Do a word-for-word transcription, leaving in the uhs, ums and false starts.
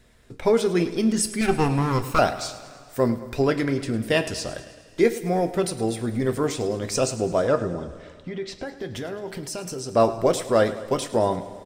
Supposedly indisputable moral facts, from polygamy to infanticide. If moral principles were universal and accessible by everyone, you'd expect a general consensus about what's right, what's wrong,